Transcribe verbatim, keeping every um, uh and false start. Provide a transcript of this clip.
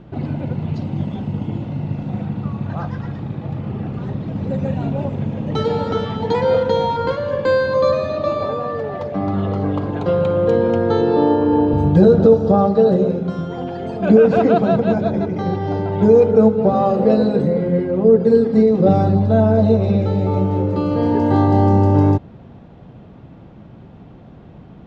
Đưa tung pagal hai, đưa tung pagal hai, वो दिल दीवाना है।